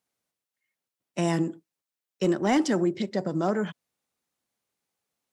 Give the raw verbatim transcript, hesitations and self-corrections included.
And in Atlanta, we picked up a motorhome